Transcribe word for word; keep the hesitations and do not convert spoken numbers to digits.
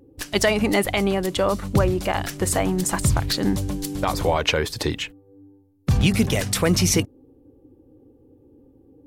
I don't think there's any other job where you get the same satisfaction. That's why I chose to teach. You could get twenty-six